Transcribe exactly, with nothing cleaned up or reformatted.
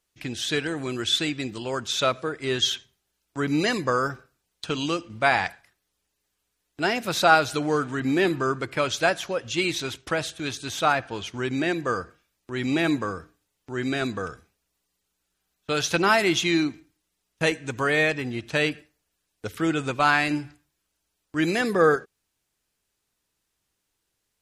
consider when receiving the Lord's Supper is remember to look back. And I emphasize the word remember because that's what Jesus pressed to his disciples. Remember, remember, remember. So as tonight as you take the bread and you take the fruit of the vine, remember